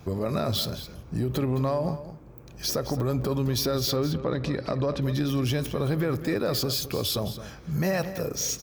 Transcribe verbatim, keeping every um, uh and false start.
governança. E o tribunal está cobrando então do Ministério da Saúde para que adote medidas urgentes para reverter essa situação. Metas